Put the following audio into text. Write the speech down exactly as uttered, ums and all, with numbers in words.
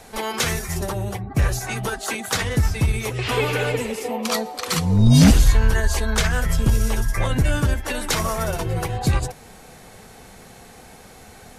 Nasty but she fancy. Mona Lisa nationality. Wonder if there's more of it.